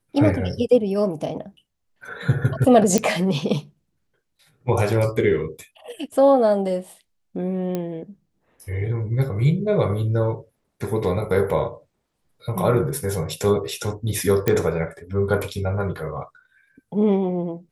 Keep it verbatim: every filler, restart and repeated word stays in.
今からはいはい。家出るよ、みたいな。集まる時間に。もう始まってるよって。そうなんです。うん。えー、でもなんかみんながみんなってことはなんかやっぱ、なんうん。かあるんですね。その人、人によってとかじゃなくて文化的な何かが。うん。